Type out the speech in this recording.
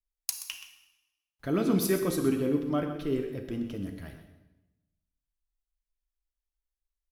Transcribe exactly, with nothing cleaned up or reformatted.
Kalonzo Musyoka osebedo jalup mar ker e piny Kenya kae.